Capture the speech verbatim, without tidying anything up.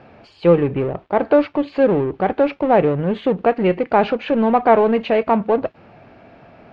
Все любила. Картошку сырую, картошку вареную, суп, котлеты, кашу, пшено, макароны, чай, компот.